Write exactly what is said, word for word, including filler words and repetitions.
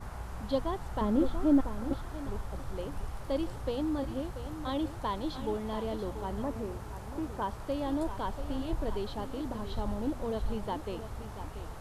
जगात स्पॅनिश हे नाव असले तरी स्पेनमध्ये आणि स्पॅनिश बोलणाऱ्या लोकांमध्ये ती कास्टेयानो कास्टिये प्रदेशातील भाषा म्हणून ओळखली जाते.